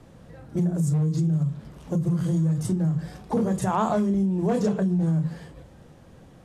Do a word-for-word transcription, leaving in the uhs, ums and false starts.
من أزواجنا وذرياتنا قرة أعين واجعلنا